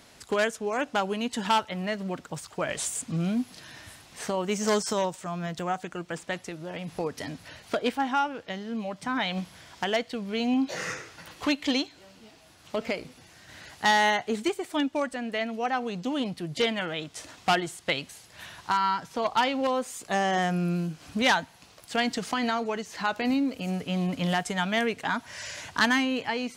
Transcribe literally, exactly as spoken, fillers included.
squares work, but we need to have a network of squares. Mm-hmm. So this is also, from a geographical perspective, very important. So if I have a little more time, I'd like to bring quickly. Okay. Uh, if this is so important, then what are we doing to generate public space? Uh, so I was, um, yeah, trying to find out what is happening in, in, in Latin America. And I, I